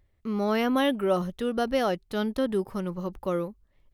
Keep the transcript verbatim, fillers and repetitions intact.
মই আমাৰ গ্ৰহটোৰ বাবে অত্যন্ত দুখ অনুভৱ কৰোঁ।